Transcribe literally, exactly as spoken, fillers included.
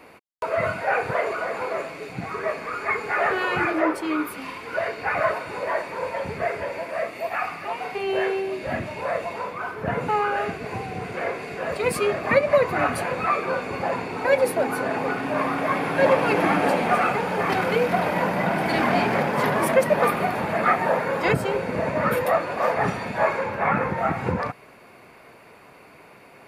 Ai, bonitinho. Jesse, ready for it. I just want to. Ready for it. Jesse.